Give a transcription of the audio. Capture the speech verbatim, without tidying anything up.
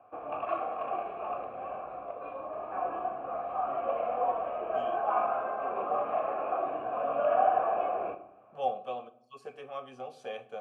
Bom, pelo menos você teve uma visão certa.